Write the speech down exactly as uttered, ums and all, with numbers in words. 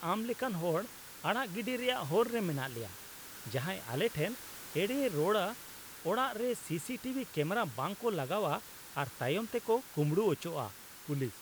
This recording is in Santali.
ᱟᱢ ᱞᱮᱠᱟᱱ ᱦᱚᱲ ᱟᱲᱟᱜ ᱜᱤᱰᱤ ᱨᱮᱭᱟᱜ ᱦᱚᱨ ᱨᱮ ᱢᱮᱱᱟᱜ ᱞᱮᱭᱟ ᱡᱟᱦᱟᱸᱭ ᱟᱞᱮ ᱴᱷᱮᱱ ᱮᱲᱮᱭ ᱨᱚᱲᱟ, ᱚᱲᱟᱜ ᱨᱮ ᱥᱤ ᱥᱤ ᱴᱤ ᱵᱷᱤ ᱠᱮᱢᱮᱨᱟ ᱵᱟᱝ ᱠᱚ ᱞᱟᱜᱟᱣᱟ ᱟᱨ ᱛᱟᱭᱚᱢ ᱛᱮᱠᱚ ᱠᱩᱢᱲᱩ ᱚᱪᱚᱜᱼᱟ ᱾ (ᱯᱩᱞᱤᱥ)